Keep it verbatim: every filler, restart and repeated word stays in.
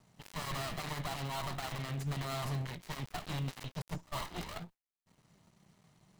for uh, by running all the vitamins, minerals, and nutrients that we need to support you.